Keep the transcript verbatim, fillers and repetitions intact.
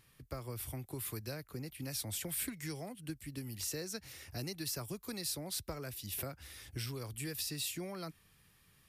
par Franco Foda connaît une ascension fulgurante depuis deux mille seize, année de sa reconnaissance par la FIFA. Joueur du F C Sion,